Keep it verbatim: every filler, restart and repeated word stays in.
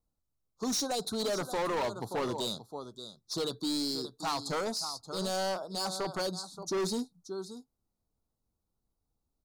Who should I tweet Who out a photo of before the game? Before the game, should it be, should it be Kyle Turris in a Nashville Preds jersey? Jersey.